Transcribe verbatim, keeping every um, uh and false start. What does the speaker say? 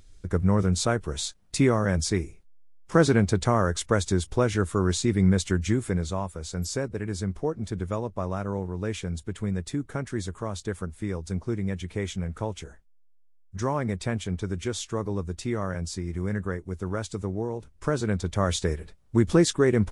of Northern Cyprus, T R N C. President Tatar expressed his pleasure for receiving Mister Juf in his office and said that it is important to develop bilateral relations between the two countries across different fields including education and culture. Drawing attention to the just struggle of the T R N C to integrate with the rest of the world, President Tatar stated, "We place great importance